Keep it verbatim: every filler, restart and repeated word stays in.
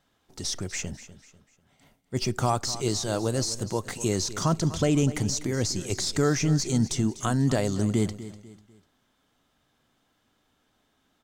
description. Richard Cox is uh, with us. The book is Contemplating Conspiracy, Excursions into Undiluted